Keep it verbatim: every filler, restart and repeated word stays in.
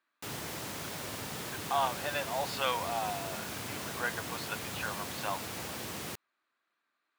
Um, and then also, uh, McGregor posted a picture of himself